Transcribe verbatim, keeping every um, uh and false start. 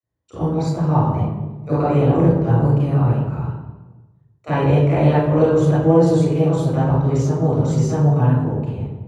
On vasta haave, joka vielä odottaa oikeaa aikaa. Tai ehkä elät olemusta puolisosi kehossa tapahtuvissa muutoksissa mukana kulkien.